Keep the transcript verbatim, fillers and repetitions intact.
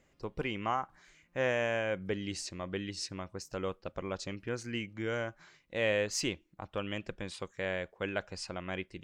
prima. È bellissima, bellissima questa lotta per la Champions League. Eh, sì, attualmente penso che quella che se la meriti